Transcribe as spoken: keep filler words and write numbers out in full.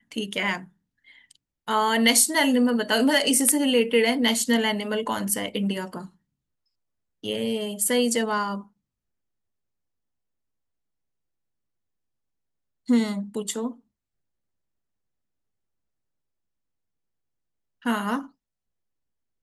ठीक है। National animal बताओ, मतलब इसी से रिलेटेड है, नेशनल एनिमल कौन सा है इंडिया का? ये सही जवाब। हम्म, पूछो। हाँ।